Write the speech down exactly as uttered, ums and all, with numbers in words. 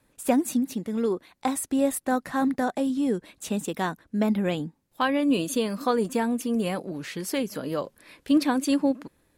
详情请登录 s b s dot com dot a u 前斜杠 mentoring。华人女性 Holly 江今年五十岁左右，平常几乎不